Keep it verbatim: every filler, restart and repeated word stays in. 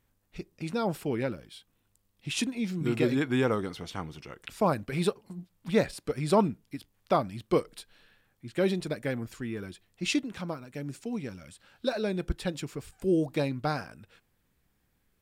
He, he's now on four yellows. He shouldn't even be the, getting... The, the yellow against West Ham was a joke. Fine, but he's... Yes, but he's on. It's done. He's booked. He goes into that game on three yellows. He shouldn't come out of that game with four yellows, let alone the potential for a four-game ban.